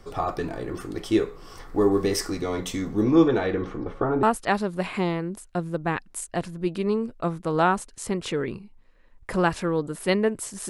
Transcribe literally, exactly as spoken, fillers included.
pop an item from the queue, where we're basically going to remove an item from the front of the last out of the hands of the bats at the beginning of the last century. Collateral descendants